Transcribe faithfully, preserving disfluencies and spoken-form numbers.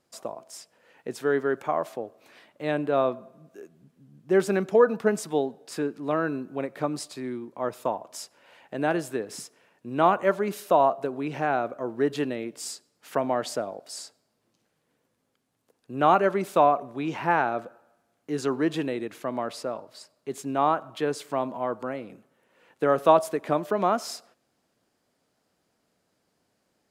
thoughts. It's very, very powerful. And uh, there's an important principle to learn when it comes to our thoughts, and that is this: not every thought that we have originates from ourselves. Not every thought we have is originated from ourselves. It's not just from our brain. There are thoughts that come from us,